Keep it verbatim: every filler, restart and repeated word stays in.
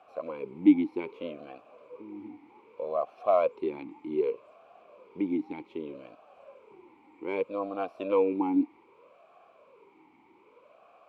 Some of my biggest achievement mm-hmm. over forty and years. Biggest achievement. Right now, I'm not seeing no woman